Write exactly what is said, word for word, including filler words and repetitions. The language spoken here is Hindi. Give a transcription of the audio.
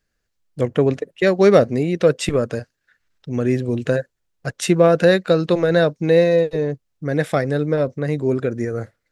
डॉक्टर बोलते हैं क्या, कोई बात नहीं, ये तो अच्छी बात है। तो मरीज बोलता है अच्छी बात है, कल तो मैंने अपने मैंने फाइनल में अपना ही गोल कर दिया था।